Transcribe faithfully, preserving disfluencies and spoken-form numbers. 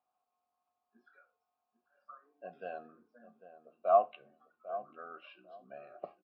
And then, and then the falcon, the falcon nourishes man.